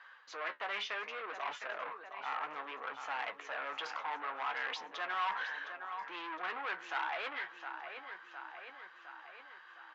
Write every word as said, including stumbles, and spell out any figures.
So the light that I showed you was also uh, on the leeward side, so just calmer waters in general. The windward side,